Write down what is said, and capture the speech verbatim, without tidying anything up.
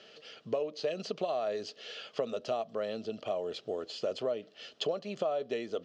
boats, and supplies from the top brands in power sports. That's right, twenty-five days of